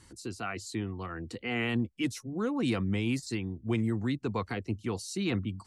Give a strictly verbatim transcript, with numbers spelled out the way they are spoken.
as I soon learned. And it's really amazing when you read the book. I think you'll see and be